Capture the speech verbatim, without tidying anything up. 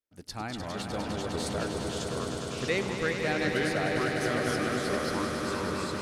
the time, I just don't know where to start. Today we break down exercise.